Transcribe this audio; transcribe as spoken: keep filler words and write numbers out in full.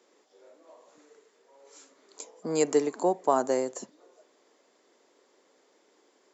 недалеко падает